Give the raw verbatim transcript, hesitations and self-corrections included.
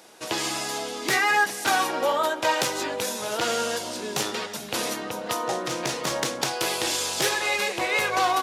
You're someone that you can run to. You need a hero.